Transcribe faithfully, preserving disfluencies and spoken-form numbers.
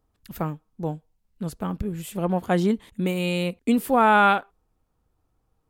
Enfin, bon, non, c'est pas un peu, je suis vraiment fragile. Mais une fois